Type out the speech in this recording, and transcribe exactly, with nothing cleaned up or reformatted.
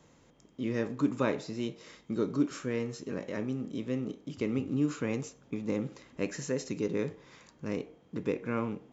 you have good vibes you see you got good friends like I mean even you can make new friends with them exercise together like the background